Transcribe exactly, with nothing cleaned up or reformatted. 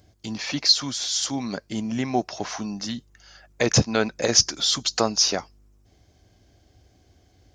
In fixus sum in limo profundi, et non est substantia.